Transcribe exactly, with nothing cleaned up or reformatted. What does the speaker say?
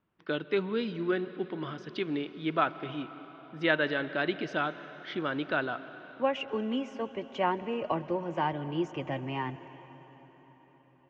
करते हुए यूएन उप महासचिव ने ये बात कही। ज्यादा जानकारी के साथ शिवानी काला। वर्ष उन्नीस सौ पचानवे और दो हज़ार उन्नीस के दरमियान